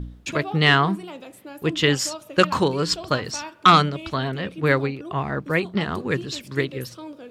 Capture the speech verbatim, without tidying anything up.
right now, which is the coolest place on the planet, where we are right now, where this radio